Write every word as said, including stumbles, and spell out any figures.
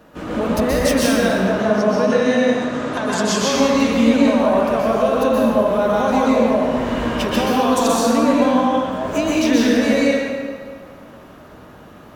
منتهی شدن در مقابل ارزش‌های دینی ما، اعتقادات ما، باورهای ما. کتاب آسمانی ما این جلوه